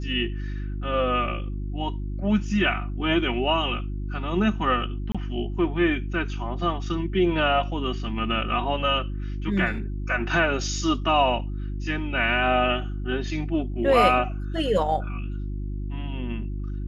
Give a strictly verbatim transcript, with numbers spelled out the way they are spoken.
计，呃，我估计啊，我也有点忘了，可能那会儿杜甫会不会在床上生病啊，或者什么的，然后呢，就感、嗯、感叹世道艰难啊，人心不古啊，会有。